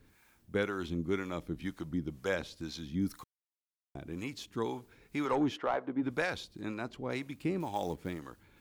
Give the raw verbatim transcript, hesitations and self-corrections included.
better isn't good enough. If you could be the best, this is youth. And he strove, he would always strive to be the best, and that's why he became a Hall of Famer.